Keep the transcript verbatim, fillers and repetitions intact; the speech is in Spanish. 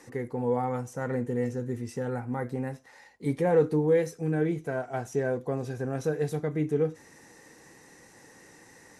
que cómo va a avanzar la inteligencia artificial, las máquinas. Y claro, tú ves una vista hacia cuando se estrenaron esa- esos capítulos